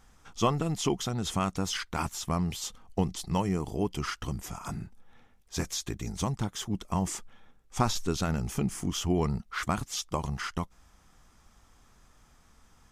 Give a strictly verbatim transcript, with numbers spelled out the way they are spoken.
sondern zog seines Vaters Staatswams und neue rote Strümpfe an, setzte den Sonntagshut auf, fasste seinen fünf Fuß hohen Schwarzdornstock